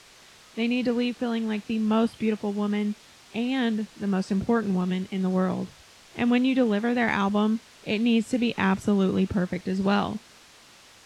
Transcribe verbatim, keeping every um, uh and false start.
They need to leave feeling like the most beautiful woman and the most important woman in the world. And when you deliver their album, it needs to be absolutely perfect as well.